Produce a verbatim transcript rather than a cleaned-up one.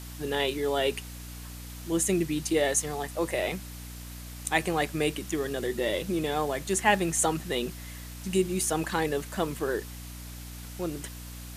the night, you're like listening to B T S and you're like, okay, I can like make it through another day, you know, like just having something to give you some kind of comfort when the